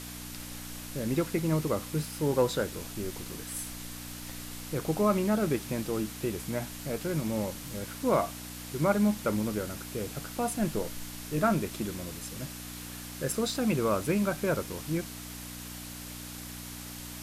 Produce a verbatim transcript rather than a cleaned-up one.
魅力的な音が服装がおしゃれということです。ここは見習うべき点と言っていいですね。というのも、服は生まれ持ったものではなくて ひゃくパーセント 選んで着るものですよね。そうした意味では全員がフェアだという